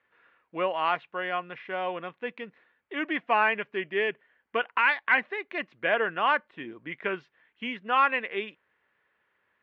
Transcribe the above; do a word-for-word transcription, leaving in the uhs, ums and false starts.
Will Ospreay on the show, and I'm thinking it would be fine if they did, but I, I think it's better not to, because he's not an eight